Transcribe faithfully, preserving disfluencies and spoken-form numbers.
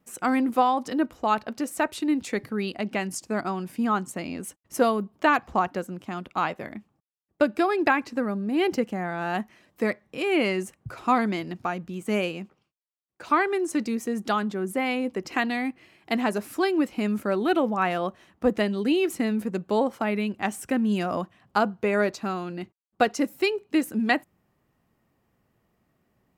are involved in a plot of deception and trickery against their own fiancés, so that plot doesn't count either. But going back to the Romantic era, there is Carmen by Bizet. Carmen seduces Don José, the tenor, and has a fling with him for a little while, but then leaves him for the bullfighting Escamillo, a baritone. But to think this met